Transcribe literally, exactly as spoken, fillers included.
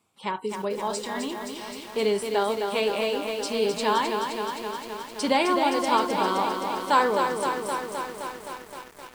Kathy's Weight Loss Journey. It is spelled K A T H I. Today I want to talk about thyroid disease.